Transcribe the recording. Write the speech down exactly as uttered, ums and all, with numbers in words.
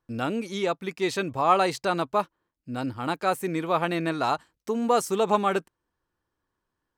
ನಂಗ್ ಈ ಅಪ್ಲಿಕೇಶನ್ ಭಾಳ ಇಷ್ಟನಪಾ, ನನ್ ಹಣಕಾಸಿನ್ ನಿರ್ವಹಣೆನೆಲ್ಲ ತುಂಬಾ ಸುಲಭ ಮಾಡತ್.